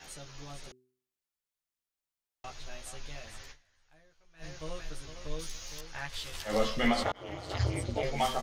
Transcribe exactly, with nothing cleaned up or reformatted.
So I'm going to Dark Knights again. I recommend both because both action.